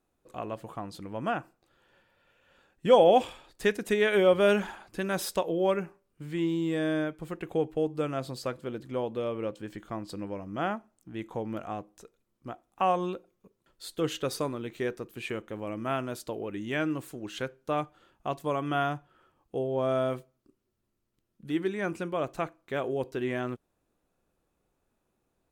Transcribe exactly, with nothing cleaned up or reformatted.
alla får chansen att vara med. Ja, T T T är över till nästa år. Vi eh, på fyrtio K-podden är som sagt väldigt glada över att vi fick chansen att vara med. Vi kommer att med all största sannolikhet att försöka vara med nästa år igen och fortsätta att vara med. Och eh, vi vill egentligen bara tacka återigen